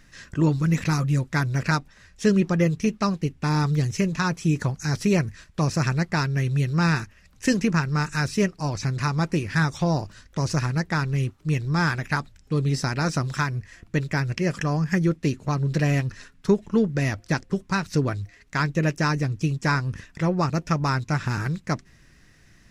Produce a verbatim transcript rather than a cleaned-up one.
รวมไว้ในคราวเดียวกันนะครับซึ่งมีประเด็นที่ต้องติดตามอย่างเช่นท่าทีของอาเซียนต่อสถานการณ์ในเมียนมาซึ่งที่ผ่านมาอาเซียนออกฉันทามติห้าข้อต่อสถานการณ์ในเมียนมานะครับโดยมีสาระสำคัญเป็นการเรียกร้องให้ยุติความรุนแรงทุกรูปแบบจากทุกภาคส่วนการเจรจาอย่างจริงจังระหว่างรัฐบาลทหารกับ